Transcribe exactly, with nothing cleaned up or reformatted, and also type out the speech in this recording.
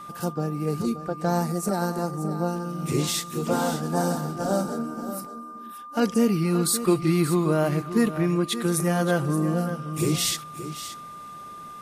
खबर यही पता है ज्यादा हुआ इश्क वाला लव, अगर ये उसको भी हुआ है फिर भी मुझको ज्यादा हुआ इश्क।